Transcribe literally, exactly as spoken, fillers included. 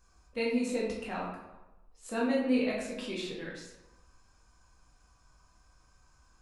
Then he said to Calico, "Summon the executioners."